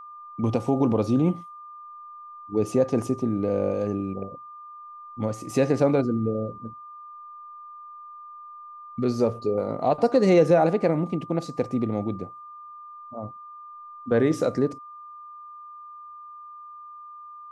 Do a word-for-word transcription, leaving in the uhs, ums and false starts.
بوتافوجو البرازيلي، وسياتل سيتي ال ال- ما- سياتل ساوندرز ال- بالظبط. اعتقد هي زي على فكره ممكن تكون نفس الترتيب اللي موجود ده. اه. باريس اتلتيكو.